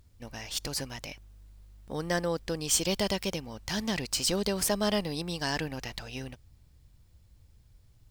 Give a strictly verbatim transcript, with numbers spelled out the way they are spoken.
のが人妻で、女の夫に知れただけでも単なる地上で収まらぬ意味があるのだというの。